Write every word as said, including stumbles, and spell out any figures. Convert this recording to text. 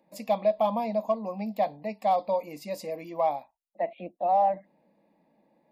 กสิกรรมและป่าไม้นครหลวงเวียงจันทน์ได้กล่าวต่อเอเชียเสรีว่า That he thought